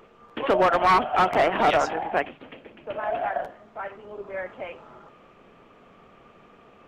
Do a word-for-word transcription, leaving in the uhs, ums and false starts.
To water them off? Okay, hold yes. on just a second. Somebody got a spicy noodle barricade.